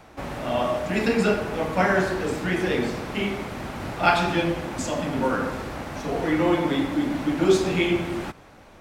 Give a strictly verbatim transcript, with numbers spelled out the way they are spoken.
Uh, three things that fire is, is three things: heat, oxygen, and something to burn. So what we're doing, we, we reduce the heat,